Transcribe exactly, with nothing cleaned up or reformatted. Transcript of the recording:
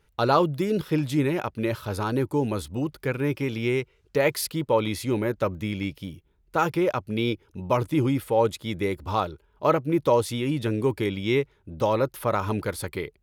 علاؤالدین خلجی نے اپنے خزانے کو مضبوط کرنے کے لیے ٹیکس کی پالیسیوں میں تبدیلی کی تاکہ اپنی بڑھتی ہوئی فوج کی دیکھ بھال اور اپنی توسیعی جنگوں کے لیے دولت فراہم کر سکے۔